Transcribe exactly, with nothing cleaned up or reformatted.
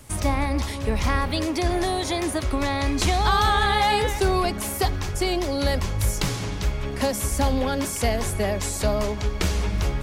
Stand, you're having delusions of grandeur. I'm through accepting limits, 'cause someone says they're so.